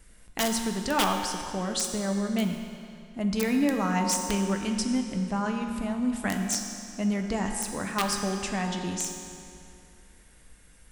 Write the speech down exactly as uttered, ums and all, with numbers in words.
As for the dogs, of course, there were many, and during their lives they were intimate and valued family friends, and their deaths were household tragedies.